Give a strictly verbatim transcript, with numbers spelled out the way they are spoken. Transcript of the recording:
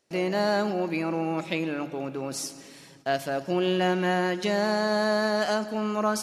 أَيَّدْنَاهُ بِرُوحِ الْقُدُسِ أَفَكُلَّمَا جَاءَكُمْ رَسُولٌ